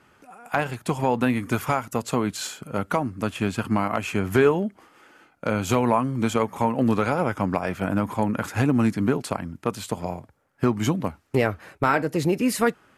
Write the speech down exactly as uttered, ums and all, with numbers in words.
Eigenlijk toch wel, denk ik, de vraag dat zoiets uh, kan. Dat je, zeg maar, als je wil, uh, zo lang dus ook gewoon onder de radar kan blijven. En ook gewoon echt helemaal niet in beeld zijn. Dat is toch wel heel bijzonder. Ja, maar dat is niet iets wat